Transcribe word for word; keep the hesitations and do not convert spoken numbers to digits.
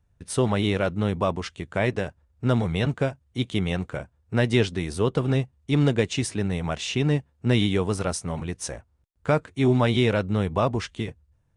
лицо моей родной бабушки Кайда, Намуменко и Кименко, Надежды Изотовны и многочисленные морщины на ее возрастном лице. Как и у моей родной бабушки,